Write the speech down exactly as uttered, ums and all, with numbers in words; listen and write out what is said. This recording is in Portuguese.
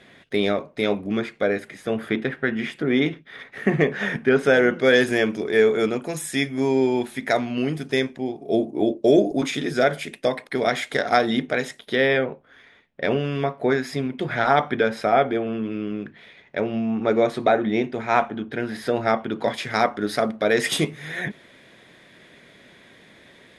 Tem, al- tem algumas que parece que são feitas para destruir teu cérebro. Por exemplo, eu, eu não consigo ficar muito tempo ou, ou, ou utilizar o TikTok, porque eu acho que ali parece que é, é uma coisa assim muito rápida, sabe? É um, é um negócio barulhento, rápido, transição rápido, corte rápido, sabe? Parece que